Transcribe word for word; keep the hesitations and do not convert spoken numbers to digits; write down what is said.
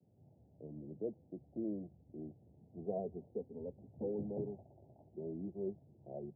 And the Event sixteen is designed to set an electric towing motor very easily. Uh, you